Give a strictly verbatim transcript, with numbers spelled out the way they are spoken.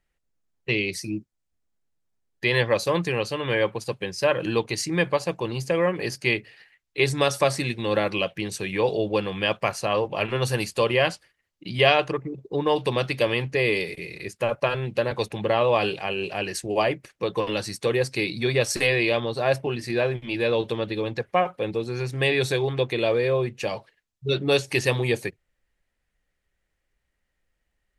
Sí, sí, tienes razón, tienes razón, no me había puesto a pensar. Lo que sí me pasa con Instagram es que es más fácil ignorarla, pienso yo, o bueno, me ha pasado, al menos en historias, y ya creo que uno automáticamente eh, está tan, tan acostumbrado al, al, al swipe pues, con las historias que yo ya sé, digamos, ah, es publicidad y mi dedo automáticamente, pap, entonces es medio segundo que la veo y chao. No, no es que sea muy efectivo.